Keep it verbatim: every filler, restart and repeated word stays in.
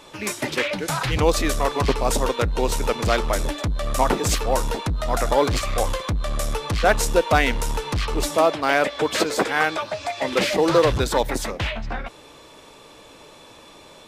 Ejected. He knows he is not going to pass out of that course with a missile pilot. Not his fault. Not at all his fault. That's the time Ustad Nair puts his hand on the shoulder of this officer